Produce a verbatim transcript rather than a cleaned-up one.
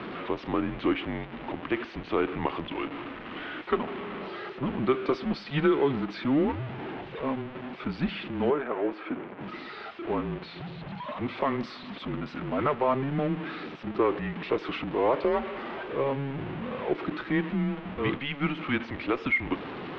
was man in solchen komplexen Zeiten machen soll. Genau. Und das muss jede Organisation ähm, für sich neu herausfinden. Und anfangs, zumindest in meiner Wahrnehmung, sind da die klassischen Berater ähm, aufgetreten. Wie, wie würdest du jetzt einen klassischen Berater